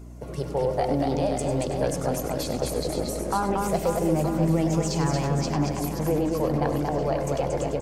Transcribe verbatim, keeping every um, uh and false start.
people that need it to make those conservation decisions. Our research is the greatest challenge, and it's really important that we all work together.